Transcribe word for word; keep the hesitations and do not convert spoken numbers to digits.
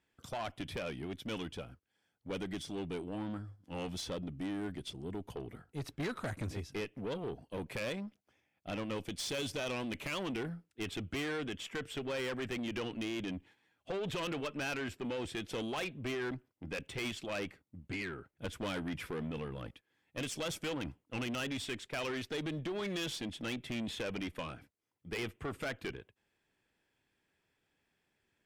clock to tell you it's Miller time. Weather gets a little bit warmer. All of a sudden, the beer gets a little colder. It's beer cracking season. It, it whoa, okay. I don't know if it says that on the calendar. It's a beer that strips away everything you don't need and holds on to what matters the most. It's a light beer that tastes like beer. That's why I reach for a Miller Lite. And it's less filling, only ninety-six calories. They've been doing this since nineteen seventy-five. They have perfected it.